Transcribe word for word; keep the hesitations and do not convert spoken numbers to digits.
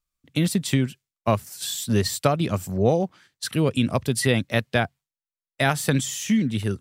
Institute of the Study of War skriver i en opdatering, at der er sandsynlighed